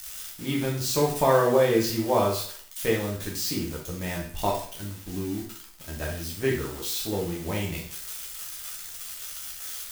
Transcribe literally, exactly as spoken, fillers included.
Even so far away as he was, Phelan could see that the man puffed and blew, and that his vigor was slowly waning.